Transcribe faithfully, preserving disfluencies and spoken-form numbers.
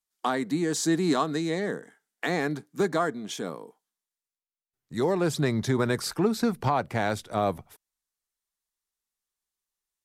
Idea City on the Air, and The Garden Show. You're listening to an exclusive podcast of